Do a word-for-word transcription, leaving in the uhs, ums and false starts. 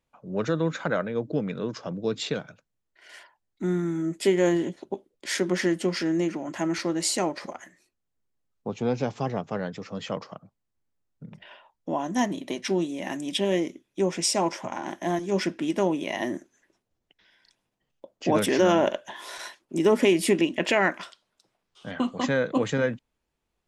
我这都差点那个过敏的都喘不过气来了。嗯，这个是不是就是那种他们说的哮喘？我觉得再发展发展就成哮喘了。嗯。哇，那你得注意啊，你这又是哮喘，嗯，又是鼻窦炎。我觉得你都可以去领个证儿了。哎呀，我现在我现在